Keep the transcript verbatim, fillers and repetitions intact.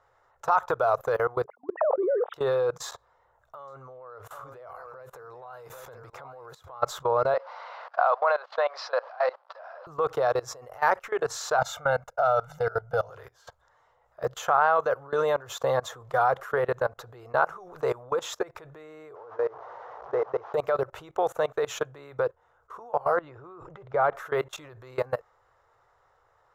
talked about there with kids own more of who they are, right, their life, and become more responsible. And I, uh, one of the things that I look at is an accurate assessment of their abilities. A child that really understands who God created them to be, not who they wish they could be or they, they, they think other people think they should be, but who are you? Who did God create you to be? And that